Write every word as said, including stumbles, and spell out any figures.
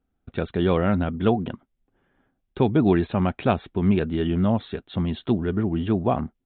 att jag ska göra den här bloggen. Tobbe går i samma klass på mediegymnasiet som min storebror Johan